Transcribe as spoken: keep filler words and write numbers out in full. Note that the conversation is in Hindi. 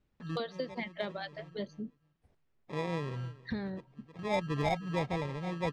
वर्सेस हैदराबाद है वैसे। हाँ गुजरात में जैसा लग रहा है